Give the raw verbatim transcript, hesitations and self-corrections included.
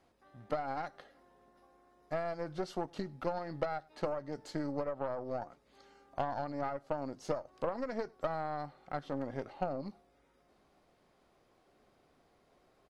back, and it just will keep going back till I get to whatever I want uh, on the iPhone itself. But I'm going to hit, uh, actually I'm going to hit home.